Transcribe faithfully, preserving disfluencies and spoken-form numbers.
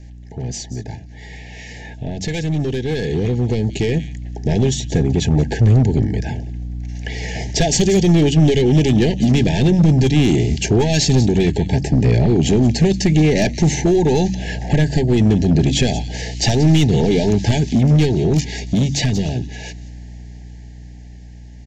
고맙습니다. 아, 제가 듣는 노래를 여러분과 함께 나눌 수 있다는 게 정말 큰 행복입니다. 자, 서디가 듣는 요즘 노래, 오늘은요 이미 많은 분들이 좋아하시는 노래일 것 같은데요, 요즘 트로트계의 에프 포로 활약하고 있는 분들이죠. 장민호, 영탁, 임영웅, 이찬원,